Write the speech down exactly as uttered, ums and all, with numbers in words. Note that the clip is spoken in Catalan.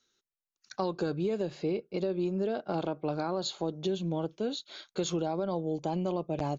El que havia de fer era vindre a arreplegar les fotges mortes que suraven al voltant de la parada.